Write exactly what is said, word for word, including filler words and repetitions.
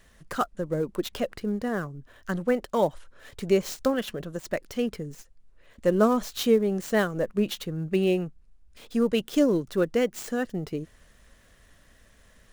cut the rope which kept him down, and went off, to the astonishment of the spectators, the last cheering sound that reached him being, "He will be killed to a dead certainty."